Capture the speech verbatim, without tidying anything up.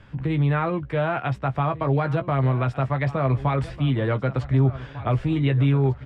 criminal que estafava per WhatsApp amb l'estafa aquesta del fals fill, allò que t'escriu el fill i et diu